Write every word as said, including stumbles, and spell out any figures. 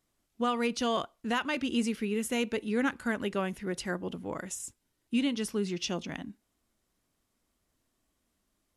Well, Rachel, that might be easy for you to say, but you're not currently going through a terrible divorce. You didn't just lose your children.